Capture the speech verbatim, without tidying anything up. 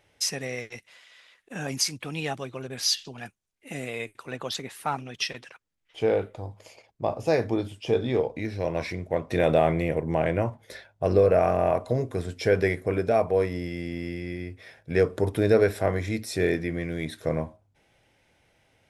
essere uh, in sintonia poi con le persone, e con le cose che fanno, eccetera. Certo, ma sai che pure succede? Io, io ho una cinquantina d'anni ormai, no? Allora, comunque succede che con l'età poi le opportunità per fare amicizie diminuiscono.